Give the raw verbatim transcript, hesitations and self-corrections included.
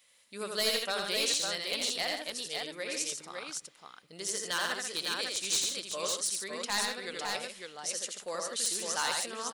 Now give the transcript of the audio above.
You have laid a foundation that any edifice may be raised upon. And is it not a pity that you should devote the spring time of your life to such a poor pursuit as I can